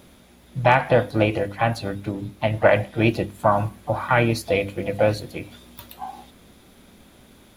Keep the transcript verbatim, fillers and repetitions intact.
Bacteff later transferred to and graduated from Ohio State University.